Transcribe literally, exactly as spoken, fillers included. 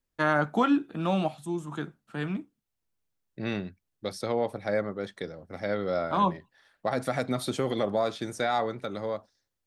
ككل ان هو محظوظ وكده، فاهمني؟ امم بس هو في الحقيقة ما بقاش كده، هو في الحقيقة بيبقى اه. يعني واحد فاحت نفسه شغل أربعة وعشرين ساعة، وانت اللي هو